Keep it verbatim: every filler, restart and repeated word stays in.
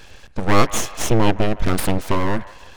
The rats, she may be passing far,